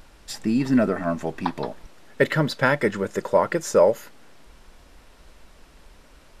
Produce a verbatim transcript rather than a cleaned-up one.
thieves and other harmful people. It comes packaged with the clock itself,